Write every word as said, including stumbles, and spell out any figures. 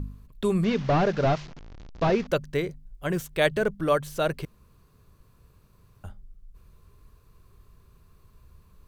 तुम्ही bar graph, पाई तक्ते आणि scatter plots सारखे